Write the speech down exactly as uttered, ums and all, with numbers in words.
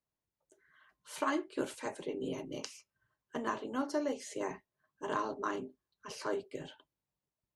Ffrainc yw'r ffefryn i ennill, yn yr Unol Daleithiau, yr Almaen a Lloegr.